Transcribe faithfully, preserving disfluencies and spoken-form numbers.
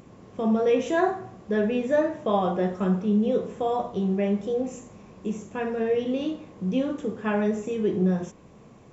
for Malaysia the reason for the continued fall in rankings is primarily due to currency weakness